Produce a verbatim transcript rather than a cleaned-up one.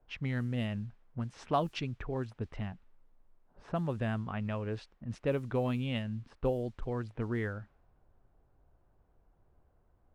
Kashmir men went slouching towards the tent. Some of them, I noticed, instead of going in, stole towards the rear.